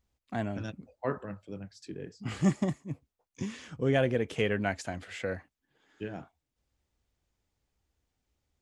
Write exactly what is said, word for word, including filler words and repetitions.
I know. And then heartburn for the next two days. We got to get it catered next time for sure. Yeah.